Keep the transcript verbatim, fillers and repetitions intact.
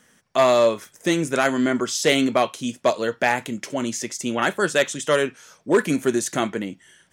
of things that I remember saying about Keith Butler back in twenty sixteen when I first actually started working for this company.